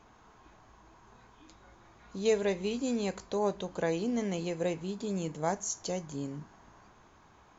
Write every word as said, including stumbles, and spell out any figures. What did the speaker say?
евровидение кто от украины на евровидении двадцать один